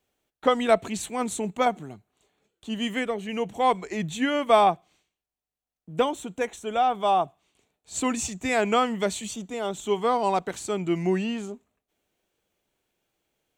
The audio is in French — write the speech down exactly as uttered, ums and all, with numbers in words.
comme il a pris soin de son peuple qui vivait dans une opprobre. Et Dieu va, dans ce texte-là, va solliciter un homme, il va susciter un sauveur en la personne de Moïse.